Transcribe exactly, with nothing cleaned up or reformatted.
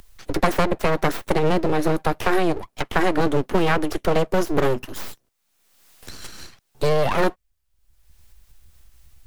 Tu percebe que ela tá se tremendo, mas ela tá carregando, é carregando um punhado de tulipas brancas. E ela